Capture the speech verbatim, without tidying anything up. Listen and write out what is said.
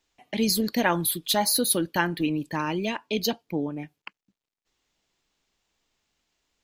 Risulterà un successo soltanto in Italia e Giappone.